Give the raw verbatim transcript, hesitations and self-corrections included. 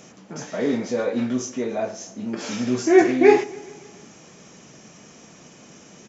Inspiring sia, industrial industry